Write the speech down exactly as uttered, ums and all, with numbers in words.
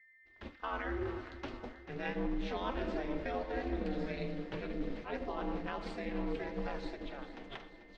Connor. And then, Sean, is how you felt it? I thought, outstanding, fantastic job.